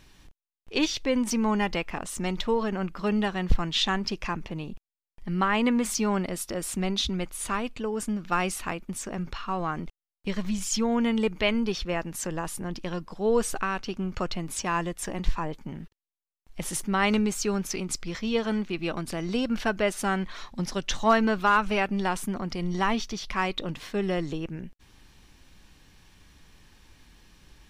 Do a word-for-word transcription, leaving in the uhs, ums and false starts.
Ich bin Simona Deckers, Mentorin und Gründerin von Shanti Company. Meine Mission ist es, Menschen mit zeitlosen Weisheiten zu empowern, ihre Visionen lebendig werden zu lassen und ihre großartigen Potenziale zu entfalten. Es ist meine Mission zu inspirieren, wie wir unser Leben verbessern, unsere Träume wahr werden lassen und in Leichtigkeit und Fülle leben.